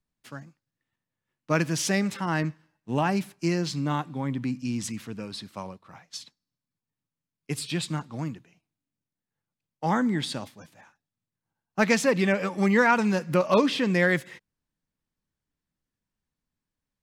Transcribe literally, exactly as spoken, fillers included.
suffering. But at the same time, life is not going to be easy for those who follow Christ. It's just not going to be. Arm yourself with that. Like I said, you know, when you're out in the, the ocean there, if